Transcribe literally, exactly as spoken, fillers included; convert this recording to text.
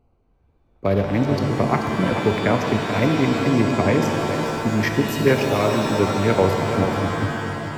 Bei der Einsetzung bei Akten erfuhr Kerstin eingehend in Details, wie die Stütze der Stahlseile über sie herausgeknallt hatten.